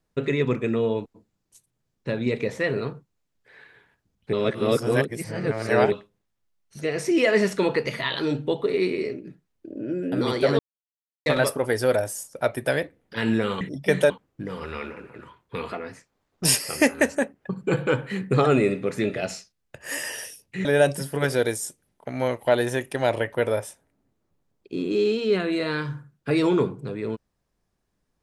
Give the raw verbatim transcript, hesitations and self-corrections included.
no quería porque no sabía qué hacer, ¿no? No, no, no, Entonces, ¿de qué se quizás se va? ya, sí, a veces como que te jalan un poco y A mm, mí no, ya no. también son las profesoras. ¿A ti también? Ah, no, ¿Y qué tal? no, no, no, no, no, no, jamás, jamás. No, ni por si un caso. ¿Cuáles eran tus profesores? ¿Cómo, cuál es el que más recuerdas? Y había, había uno, había uno.